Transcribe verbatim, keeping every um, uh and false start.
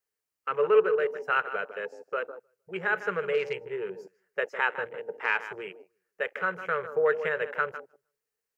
I'm a little bit late to talk about this, but we have some amazing news that's happened in the past week that comes from four chan, that comes